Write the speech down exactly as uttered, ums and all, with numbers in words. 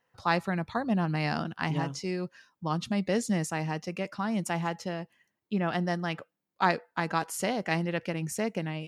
apply for an apartment on my own. I yeah. had to launch my business. I had to get clients. I had to, you know, and then like I, I got sick. I ended up getting sick and I,